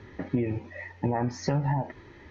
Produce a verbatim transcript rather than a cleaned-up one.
you, and I'm so happy